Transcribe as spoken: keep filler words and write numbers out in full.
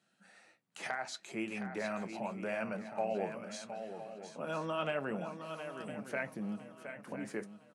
cascading down upon them and all of us. Well, not everyone. In fact, in twenty fifteen,